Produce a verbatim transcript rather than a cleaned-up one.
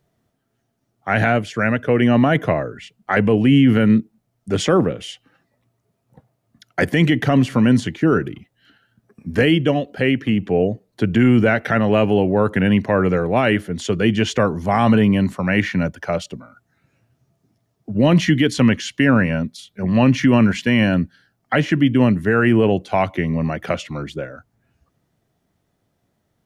I have ceramic coating on my cars. I believe in the service. I think it comes from insecurity. They don't pay people to do that kind of level of work in any part of their life, and so they just start vomiting information at the customer. Once you get some experience and once you understand, I should be doing very little talking when my customer's there.